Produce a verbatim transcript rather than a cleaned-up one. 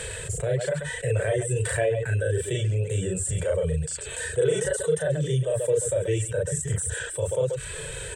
Structure and rising crime under the failing A N C government. The latest quarterly labour force survey statistics for fourth